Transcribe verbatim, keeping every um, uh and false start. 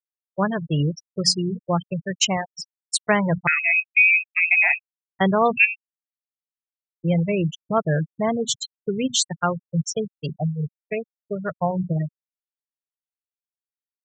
One of these, Pussy, watching her chance, sprang upon her, and all the enraged mother managed to reach the house in safety and went straight to her own bed.